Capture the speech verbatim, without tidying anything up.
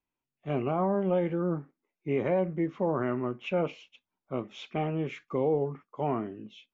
An hour later he had before him a chest of Spanish gold coins.